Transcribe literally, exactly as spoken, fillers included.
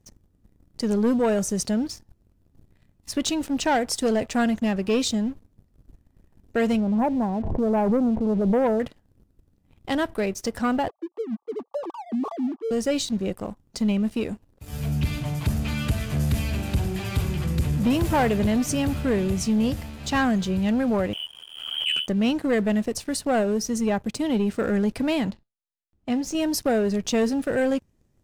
to the lube oil systems, switching from charts to electronic navigation, berthing and head mods to allow women to live aboard, and upgrades to combat mobilization vehicle, to name a few. Being part of an M C M crew is unique, challenging, and rewarding. The main career benefits for S W Os is the opportunity for early command. M C M S W Os are chosen for early